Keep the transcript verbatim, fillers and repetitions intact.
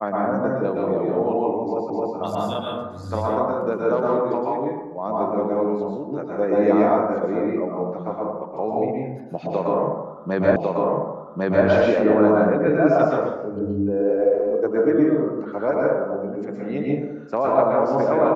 عندك دوري أول وسط وسط طبعا ده دوري قوي وعندك دوري مظبوط، هتلاقي عندك فريق أو منتخب قومي محترم ما يبقاش ما يبقاش في ألوان. للأسف المدربين المنتخبات أو الفنيين سواء كان مصري أو